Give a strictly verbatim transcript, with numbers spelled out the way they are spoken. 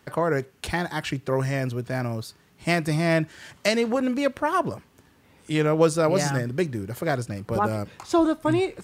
Carter can actually throw hands with Thanos hand to hand, and it wouldn't be a problem. You know, was uh, what's yeah. his name? The big dude. I forgot his name. But uh, so the funny,